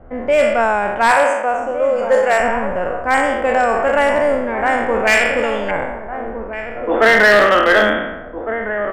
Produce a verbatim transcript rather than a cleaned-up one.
అంటే ట్రావెల్స్ బస్సులో ఇద్దరు డ్రైవర్ ఉంటారు, కానీ ఇక్కడ ఒక డ్రైవరే ఉన్నాడా, ఇంకో డ్రైవర్ కూడా ఉన్నాడా? ఒకరే డ్రైవర్ ఉన్నారు మేడం. ఒకరే డ్రైవర్